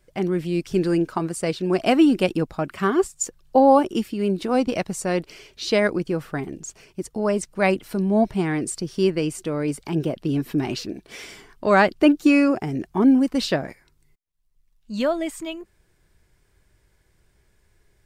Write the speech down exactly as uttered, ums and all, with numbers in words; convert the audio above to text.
and review Kindling Conversation wherever you get your podcasts, or if you enjoy the episode, share it with your friends. It's always great for more parents to hear these stories and get the information. All right, thank you, and on with the show. You're listening